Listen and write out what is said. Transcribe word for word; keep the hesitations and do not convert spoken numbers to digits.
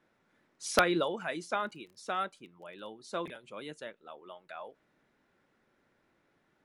細佬喺沙田沙田圍路收養左一隻流浪狗